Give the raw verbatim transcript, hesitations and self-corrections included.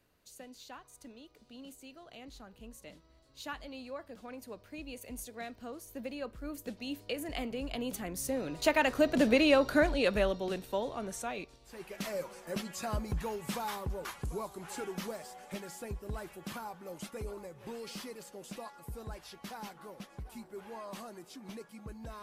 sends shots to Meek, Beanie Sigel, and Sean Kingston. Shot in New York, according to a previous Instagram post, the video proves the beef isn't ending anytime soon. Check out a clip of the video currently available in full on the site. Take a L every time he go viral. Welcome to the West, and this ain't the life of Pablo. Stay on that bullshit, it's gonna start to feel like Chicago. Keep it one hundred, you Nicki Minaj.